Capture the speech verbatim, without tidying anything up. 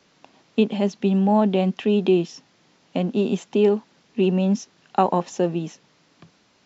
it has been more than three days and it is still remains out of service